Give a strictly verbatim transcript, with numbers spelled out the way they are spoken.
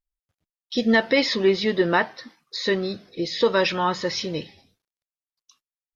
Kidnappée sous les yeux de Matt, Sunny est sauvagement assassinée.